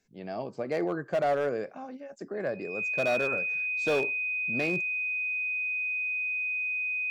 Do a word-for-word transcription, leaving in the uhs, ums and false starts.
You know, it's like, hey, we're gonna cut out early. Oh yeah, it's a great idea. Let's cut out early. So maintain